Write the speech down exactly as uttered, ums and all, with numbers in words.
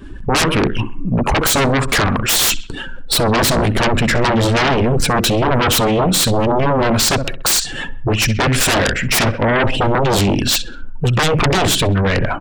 Mercury, the quicksilver of commerce. So recently come to tremendous value through its universal use in immune antiseptics, which bid fair to check all human disease, was being produced in Nareda.